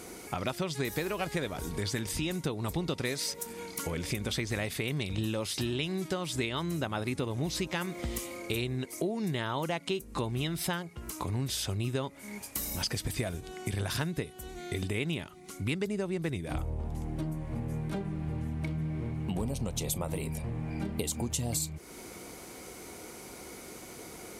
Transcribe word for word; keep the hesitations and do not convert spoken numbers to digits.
Abrazos de Pedro García de Val, desde el ciento uno punto tres o el ciento seis de la F M, los lentos de Onda Madrid Todo Música, en una hora que comienza con un sonido más que especial y relajante, el de Enya. Bienvenido, bienvenida. Buenas noches, Madrid. Escuchas